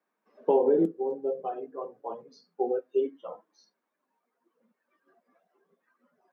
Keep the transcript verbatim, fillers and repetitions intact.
Powell won the fight on points over eight rounds.